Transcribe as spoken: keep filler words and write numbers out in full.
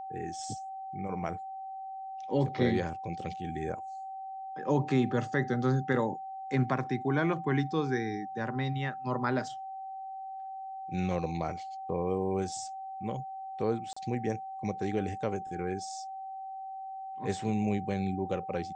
es normal, se Ok, puede viajar con tranquilidad. ok, perfecto. Entonces, pero en particular los pueblitos de, de Armenia, normalazo. Normal, todo es, no, todo es muy bien. Como te digo, el eje cafetero es, es Ok. un muy buen lugar para visitar.